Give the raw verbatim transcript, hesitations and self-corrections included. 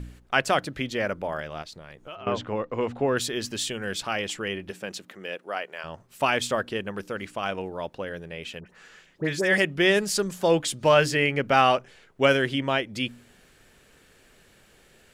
I talked to P J Adebawore last night, who, who of course is the Sooners' highest-rated defensive commit right now. Five-star kid, number thirty-five overall player in the nation. Because there had been some folks buzzing about whether he might de